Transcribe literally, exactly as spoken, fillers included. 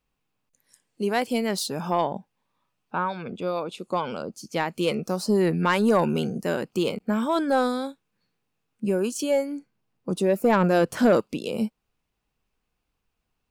礼拜天的时候，反正我们就去逛了几家店，都是蛮有名的店。然后呢，有一间我觉得非常的特别，